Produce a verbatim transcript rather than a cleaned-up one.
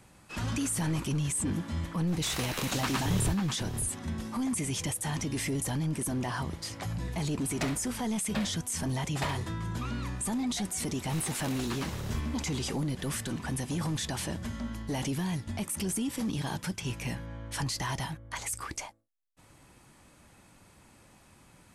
Die Sonne genießen, unbeschwert mit Ladival Sonnenschutz. Holen Sie sich das zarte Gefühl sonnengesunder Haut. Erleben Sie den zuverlässigen Schutz von Ladival. Sonnenschutz für die ganze Familie. Natürlich ohne Duft und Konservierungsstoffe. Ladival, exklusiv in Ihrer Apotheke. Von Stada, alles Gute.